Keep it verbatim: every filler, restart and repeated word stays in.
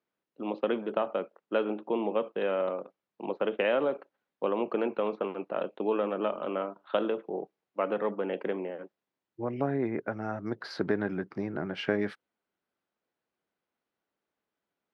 المصاريف بتاعتك لازم تكون مغطية مصاريف عيالك، ولا ممكن انت مثلا انت تقول انا لا انا هخلف وبعدين ربنا يكرمني يعني؟ والله أنا ميكس بين الاتنين، أنا شايف